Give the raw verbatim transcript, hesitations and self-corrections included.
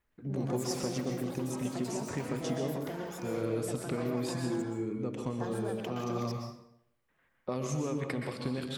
Bon, parfois c'est fatigant, comme tu as expliqué, c'est très fatigant. Euh, ça te permet aussi de- d'apprendre à, à jouer avec un partenaire.